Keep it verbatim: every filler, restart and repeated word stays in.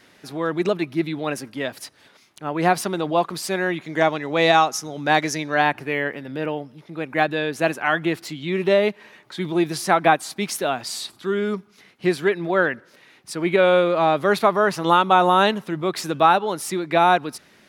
His word. We'd love to give you one as a gift. Uh, we have some in the Welcome Center. You can grab on your way out. It's a little magazine rack there in the middle. You can go ahead and grab those. That is our gift to you today because we believe this is how God speaks to us through his written word. So we go uh, verse by verse and line by line through books of the Bible and see what God would